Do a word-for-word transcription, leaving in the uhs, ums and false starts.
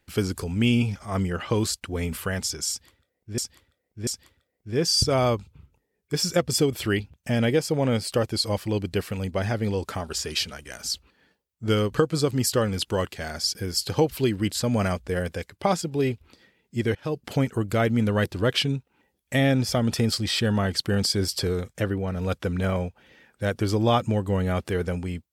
Physical Me. I'm your host, Dwayne Francis. This, this, this, uh, this is episode three, and I guess I want to start this off a little bit differently by having a little conversation, I guess. The purpose of me starting this broadcast is to hopefully reach someone out there that could possibly either help point or guide me in the right direction, and simultaneously share my experiences to everyone and let them know that there's a lot more going out there than we